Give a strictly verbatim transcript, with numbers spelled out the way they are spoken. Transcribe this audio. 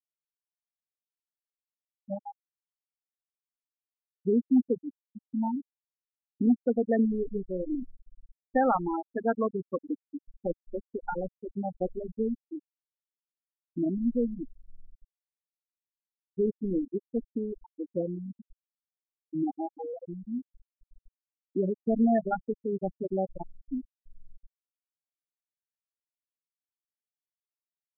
Místo vedle mě je volný. Stella má sedadlo do područí, přesto si ale sedne vedle Jason. Nemůže jít. Jason je vysoký a pozorný, neohledný. Jeho černé vlasy jsou zasedlé prací.